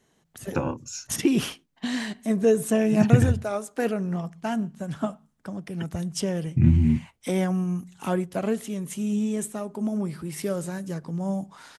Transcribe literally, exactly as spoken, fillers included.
Todos. Sí, entonces se veían resultados, pero no tanto, ¿no? Como que no tan chévere. Ujú. Em, ahorita recién sí he estado como muy juiciosa, ya como